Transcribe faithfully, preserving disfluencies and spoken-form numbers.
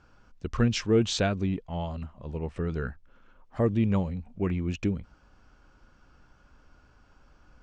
The prince rode sadly on a little further, hardly knowing what he was doing.